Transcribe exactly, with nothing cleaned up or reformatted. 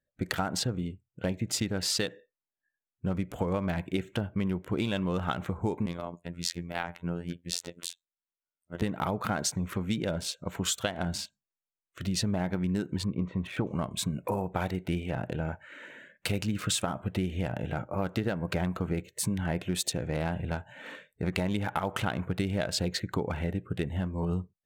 begrænser vi rigtig tit os selv, når vi prøver at mærke efter, men jo på en eller anden måde har en forhåbning om, at vi skal mærke noget helt bestemt. Og den afgrænsning forvirrer os og frustrerer os, fordi så mærker vi ned med sådan en intention om sådan, åh, bare det er det her, eller kan jeg ikke lige få svar på det her, eller åh, det der må gerne gå væk, sådan har jeg ikke lyst til at være, eller jeg vil gerne lige have afklaring på det her, så jeg ikke skal gå og have det på den her måde.